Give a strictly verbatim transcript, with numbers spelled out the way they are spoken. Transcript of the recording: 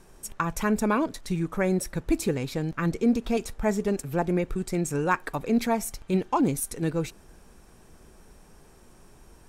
are tantamount to Ukraine's capitulation and indicate President Vladimir Putin's lack of interest in honest negotiations.